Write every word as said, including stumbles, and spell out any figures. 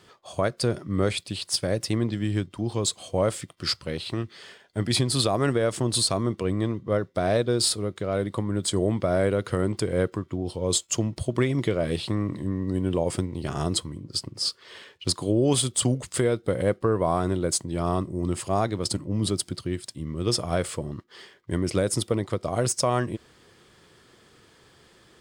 Heute möchte ich zwei Themen, die wir hier durchaus häufig besprechen, ein bisschen zusammenwerfen und zusammenbringen, weil beides oder gerade die Kombination beider könnte Apple durchaus zum Problem gereichen, in, in den laufenden Jahren zumindest. Das große Zugpferd bei Apple war in den letzten Jahren ohne Frage, was den Umsatz betrifft, immer das iPhone. Wir haben jetzt letztens bei den Quartalszahlen